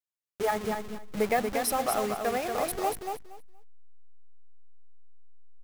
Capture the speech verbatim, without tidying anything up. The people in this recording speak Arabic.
يعني بجد صعب قوي. تمام اصلا